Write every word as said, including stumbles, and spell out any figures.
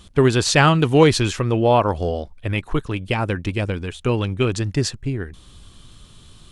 There was a sound of voices from the waterhole, and they quickly gathered together their stolen goods and disappeared.